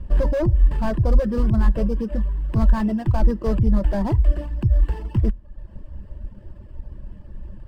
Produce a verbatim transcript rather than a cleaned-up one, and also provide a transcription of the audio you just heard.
तो को खासकर वो जरूर बना के देखिए, क्योंकि वहाँ खाने में काफी प्रोटीन होता है।